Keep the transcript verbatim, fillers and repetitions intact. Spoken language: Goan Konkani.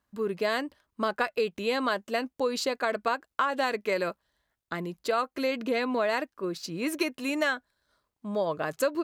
भुरग्यान म्हाका ए टी एमांतल्यान पयशे काडपाक आदार केलो आनी चॉकलेट घे म्हळ्यार कशींच घेतलीना. मोगाचो भुरगो!